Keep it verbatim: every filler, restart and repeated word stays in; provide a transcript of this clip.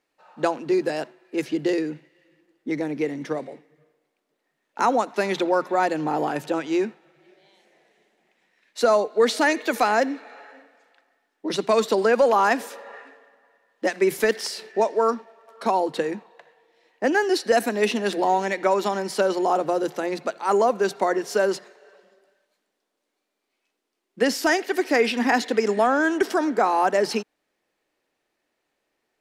Don't do that. If you do, you're going to get in trouble. I want things to work right in my life, don't you? So we're sanctified. We're supposed to live a life that befits what we're called to. And then this definition is long, and it goes on and says a lot of other things, but I love this part. It says, this sanctification has to be learned from God as he